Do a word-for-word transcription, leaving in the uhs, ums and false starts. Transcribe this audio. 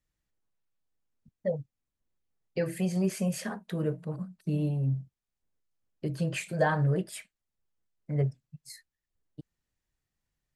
Então, eu fiz licenciatura porque eu tinha que estudar à noite, ainda tinha isso.